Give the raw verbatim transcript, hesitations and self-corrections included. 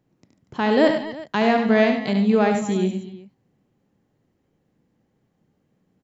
Pilot, Ayam Brand and U I C